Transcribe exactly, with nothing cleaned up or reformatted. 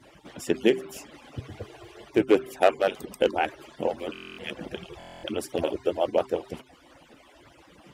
سيلكت، تبدأ تتحمل، تبدأ معاك النسخة قدام أربع توتر.